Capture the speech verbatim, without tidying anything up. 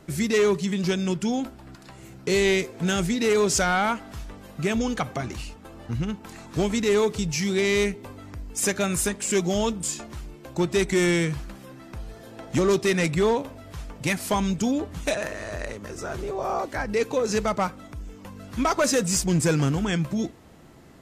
vidéo qui vient joindre nous tout et dans vidéo ça gen moun k'ap parler. Mhm. Une vidéo qui durait cinquante-cinq secondes côté que yo lote nèg yo gen femme tout hey, mes amis oh ka décauser papa. M'pa quoi c'est dix moun seulement non même pour